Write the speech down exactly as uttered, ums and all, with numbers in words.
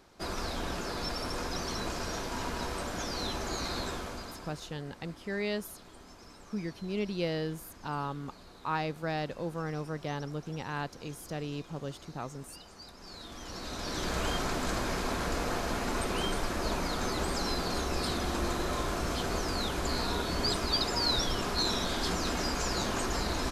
Question. I'm curious who your community is. Um, I've read over and over again, I'm looking at a study published two thousand.